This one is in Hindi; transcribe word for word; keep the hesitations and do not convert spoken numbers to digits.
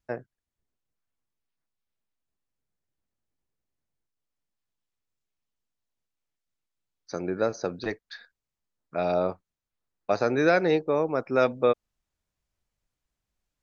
है। पसंदीदा सब्जेक्ट, पसंदीदा नहीं कहो मतलब,